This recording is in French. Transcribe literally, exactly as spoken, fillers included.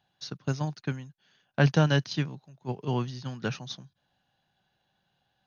se présente comme une alternative au concours Eurovision de la chanson.